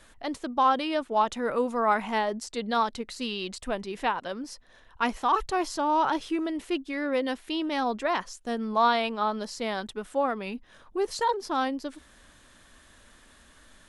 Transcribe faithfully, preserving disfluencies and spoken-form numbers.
and the body of water over our heads did not exceed twenty fathoms, I thought I saw a human figure in a female dress then lying on the sand before me, with some signs of